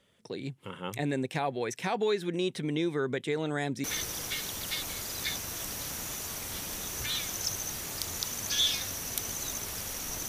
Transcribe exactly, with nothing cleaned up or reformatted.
Uh-huh. And then the Cowboys. Cowboys would need to maneuver, but Jalen Ramsey...